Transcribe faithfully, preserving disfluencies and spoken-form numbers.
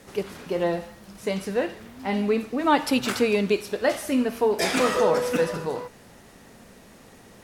get get a sense of it. And we we might teach it to you in bits, but let's sing the full, the full chorus first of all.